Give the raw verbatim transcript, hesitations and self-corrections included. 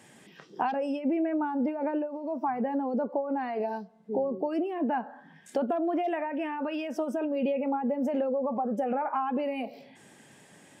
अरे ये भी मैं मानती हूँ, अगर लोगों को फायदा ना हो तो कौन आएगा, को, कोई नहीं आता। तो तब मुझे लगा कि हाँ भाई ये सोशल मीडिया के माध्यम से लोगों को पता चल रहा है, आ भी रहे